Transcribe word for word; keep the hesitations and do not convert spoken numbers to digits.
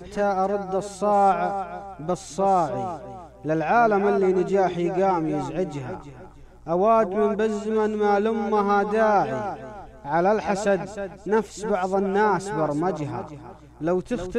حتى أرد الصاع بالصاع، للعالم اللي نجاحي قام يزعجها، أواد من بالزمن ما لمها داعي، على الحسد نفس بعض الناس برمجها، لو تختلف